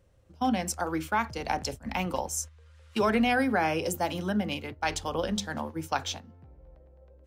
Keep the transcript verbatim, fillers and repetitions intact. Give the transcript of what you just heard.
Components are refracted at different angles. The ordinary ray is then eliminated by total internal reflection.